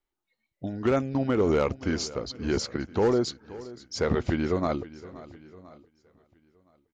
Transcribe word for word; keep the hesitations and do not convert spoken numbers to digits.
Un gran número de artistas y escritores se refirieron al